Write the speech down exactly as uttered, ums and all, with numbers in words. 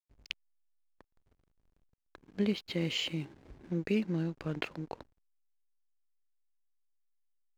блестящие убей мою подругу